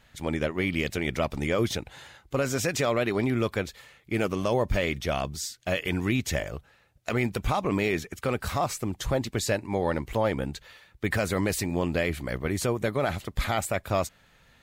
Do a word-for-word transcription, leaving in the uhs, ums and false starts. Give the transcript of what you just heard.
It's money that really, it's only a drop in the ocean. But as I said to you already, when you look at, you know, the lower paid jobs uh, in retail, I mean, the problem is it's going to cost them twenty percent more in employment because they're missing one day from everybody. So they're going to have to pass that cost